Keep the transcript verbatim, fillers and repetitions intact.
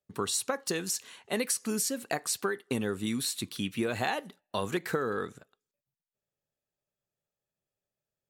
perspectives, and exclusive expert interviews to keep you ahead of the curve.